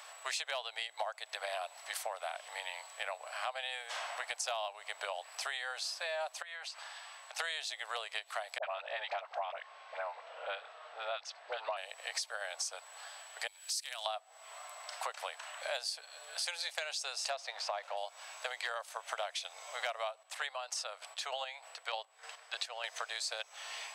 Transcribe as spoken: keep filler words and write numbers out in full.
we should be able to meet market demand before that. Meaning, you know, how many we can sell, we can build. Three years, yeah, three years. In three years, you could really get cranking on any kind of product. You know, uh, that's been my experience, that we can scale up quickly. As, as soon as we finish this testing cycle, then we gear up for production. We've got about three months of tooling to build the tooling, produce it,